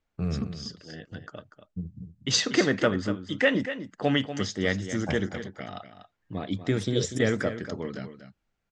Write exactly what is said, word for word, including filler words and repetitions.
うん、そうですよね。なんか、一生懸命多分その、いかにコミットしてやり続けるかとか、まあ一定を日にしてやるかっていうところで、